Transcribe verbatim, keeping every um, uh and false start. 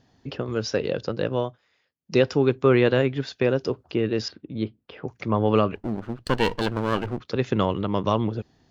kan man väl säga, utan det var det tåget började i gruppspelet och det gick och man var väl aldrig ohotade, eller man var aldrig hotad i finalen när man vann mot